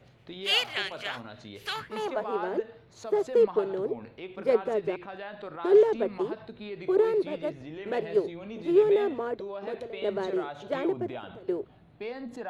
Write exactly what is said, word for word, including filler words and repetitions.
तो ये आपको पता होना चाहिए। इसके बाद सबसे महत्वपूर्ण एक प्रकार से देखा जाए तो राष्ट्रीय महत्व की यदि कोई चीज इस जिले में है, सिवनी जिले में, तो वह है पेंच राष्ट्रीय उद्यान। पेंच